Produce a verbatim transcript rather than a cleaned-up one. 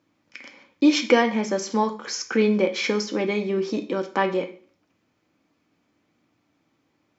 Each gun has a small screen that shows whether you hit your target.